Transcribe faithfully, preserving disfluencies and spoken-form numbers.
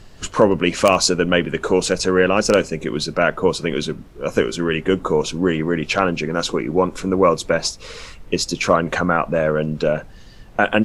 was probably faster than maybe the course setter realised. I don't think it was a bad course. I think it was a I think it was a really good course, really really challenging, and that's what you want from the world's best, is to try and come out there and uh, and